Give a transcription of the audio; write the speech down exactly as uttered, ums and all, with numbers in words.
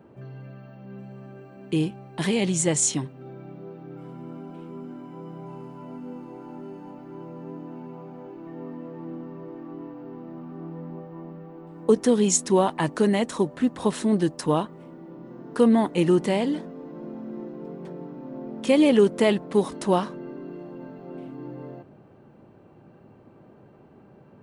et réalisation. Autorise-toi à connaître au plus profond de toi. Comment est l'autel? Quel est l'autel pour toi?